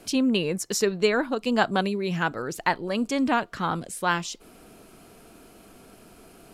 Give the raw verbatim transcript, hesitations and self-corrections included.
team needs, so they're hooking up money rehabbers at linkedin.com slash